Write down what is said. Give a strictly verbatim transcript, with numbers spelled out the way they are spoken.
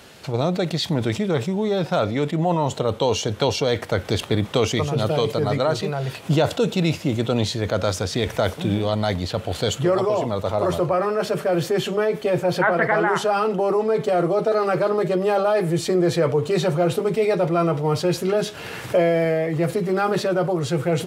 Πιθανότητα και η συμμετοχή του αρχηγού ΙΕΘΑ, διότι μόνο ο στρατός σε τόσο έκτακτες περιπτώσεις έχει δυνατότητα να δράσει. Γι' αυτό κηρύχθηκε και τον ίση σε κατάσταση εκτάκτου mm. ανάγκης από χθες του από σήμερα τα χαράματα. Προς το παρόν να σε ευχαριστήσουμε και θα σε Άστε παρακαλούσα καλά. αν μπορούμε και αργότερα να κάνουμε και μια live σύνδεση από εκεί. Σε ευχαριστούμε και για τα πλάνα που μας έστειλες ε, για αυτή την άμεση ανταπόκριση.